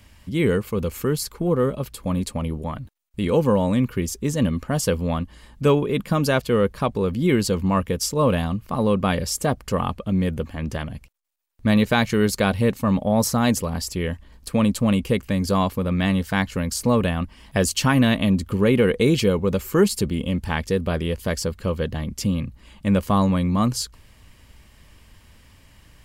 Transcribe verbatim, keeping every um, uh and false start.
year for the first quarter of twenty twenty-one. The overall increase is an impressive one, though it comes after a couple of years of market slowdown followed by a step drop amid the pandemic. Manufacturers got hit from all sides last year. twenty twenty kicked things off with a manufacturing slowdown, as China and Greater Asia were the first to be impacted by the effects of covid nineteen. In the following months,